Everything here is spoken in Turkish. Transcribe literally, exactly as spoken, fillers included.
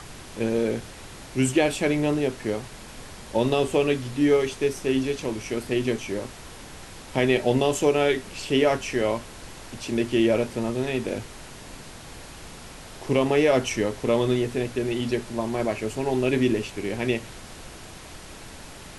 Ee, rüzgar Sharingan'ı yapıyor. Ondan sonra gidiyor işte Sage'e çalışıyor. Sage açıyor. Hani ondan sonra şeyi açıyor. İçindeki yaratığın adı neydi? Kurama'yı açıyor. Kurama'nın yeteneklerini iyice kullanmaya başlıyor. Sonra onları birleştiriyor. Hani